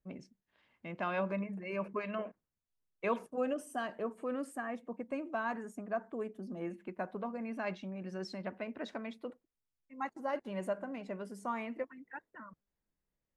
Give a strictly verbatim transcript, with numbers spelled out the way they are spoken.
mesmo. Então eu organizei, eu fui no, eu fui no, sa- eu fui no site, porque tem vários, assim, gratuitos mesmo, porque tá tudo organizadinho, eles assim, já vem praticamente tudo tematizadinho, exatamente. Aí você só entra e vai encaixando.